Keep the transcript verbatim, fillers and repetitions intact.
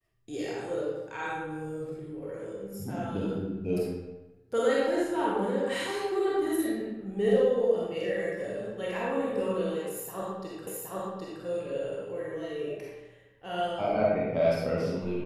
Yeah, look, I love New Orleans, um but, like, places I wanna I wanna visit M Middle America, like, I wanna go to, like, South Daco South Dakota or, like, um